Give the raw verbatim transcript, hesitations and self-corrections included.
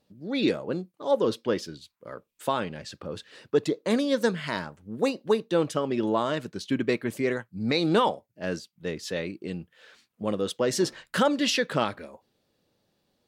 Rio, and all those places are fine, I suppose. But do any of them have Wait, Wait, Don't Tell Me live at the Studebaker Theater? Mais non, as they say in one of those places. Come to Chicago.